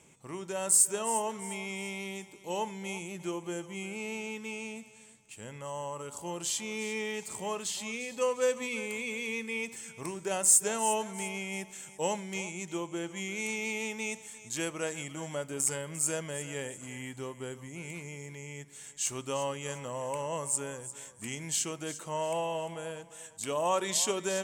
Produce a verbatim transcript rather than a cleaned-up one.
رو دست امید امید و ببینید، کنار خورشید خورشید و ببینید. رو دست امید امید و ببینید، جبرائیل اومده زمزمه عید و ببینید. شدای نازل دین شده کامل، جاری شده